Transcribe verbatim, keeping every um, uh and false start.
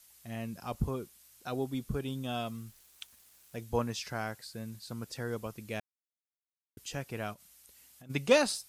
and I'll put I will be putting um like bonus tracks and some material about the guest. Check it out. And the guest